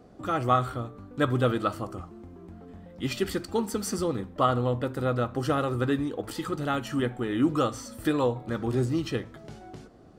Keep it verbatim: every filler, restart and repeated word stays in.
Lukáš Vácha nebo David Lafata. Ještě před koncem sezony plánoval Petr Rada požádat vedení o příchod hráčů jako je Jugas, Filo nebo Řezníček.